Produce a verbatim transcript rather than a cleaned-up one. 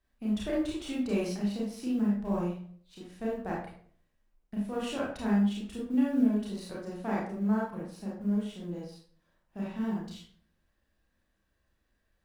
In twenty-two days I shall see my boy. She fell back, and for a short time she took no notice of the fact that Margaret sat motionless, her hand